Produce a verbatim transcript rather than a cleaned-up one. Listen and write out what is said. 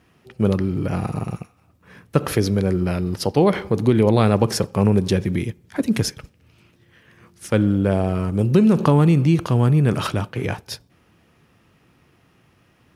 من تقفز من السطوح وتقول لي والله أنا بكسر قانون الجاذبية، حتنكسر. فمن ضمن القوانين دي قوانين الأخلاقيات.